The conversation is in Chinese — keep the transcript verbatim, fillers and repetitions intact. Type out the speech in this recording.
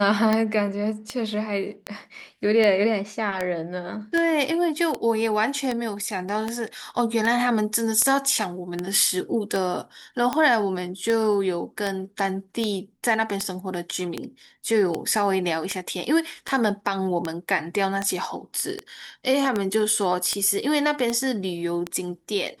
啊，感觉确实还有点有点吓人呢。对，因为就我也完全没有想到，就是哦，原来他们真的是要抢我们的食物的。然后后来我们就有跟当地在那边生活的居民就有稍微聊一下天，因为他们帮我们赶掉那些猴子，因为他们就说，其实因为那边是旅游景点。